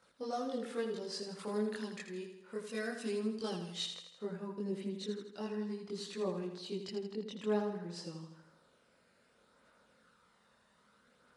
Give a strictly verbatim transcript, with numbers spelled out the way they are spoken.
Alone and friendless in a foreign country, her fair fame blemished, her hope in the future utterly destroyed, she attempted to drown herself.